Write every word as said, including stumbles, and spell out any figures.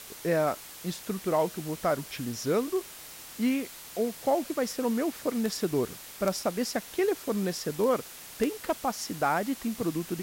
é, estrutural que eu vou estar utilizando e ou qual que vai ser o meu fornecedor, para saber se aquele fornecedor tem capacidade, tem produto de